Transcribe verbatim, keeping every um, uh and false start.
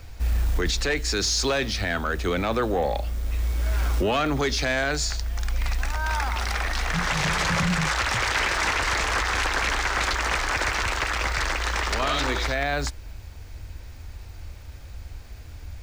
which takes a sledgehammer to another wall, one which has one which has